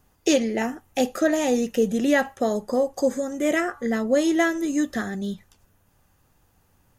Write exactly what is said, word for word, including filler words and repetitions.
Ella è colei che di lì a poco cofonderà la Weyland-Yutani.